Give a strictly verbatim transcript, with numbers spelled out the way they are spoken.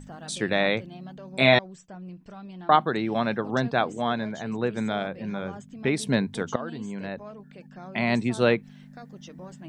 yesterday, and property wanted to rent out one and, and live in the in the basement or garden unit, and he's like,